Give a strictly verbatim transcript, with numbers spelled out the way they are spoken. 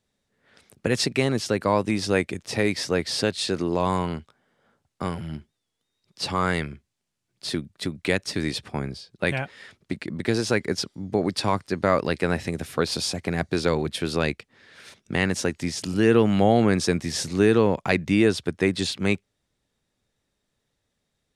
But it's again, it's like all these like it takes like such a long um time to to get to these points. Like yeah. bec- because it's like it's what we talked about like in I think the first or second episode, which was like, man, it's like these little moments and these little ideas, but they just make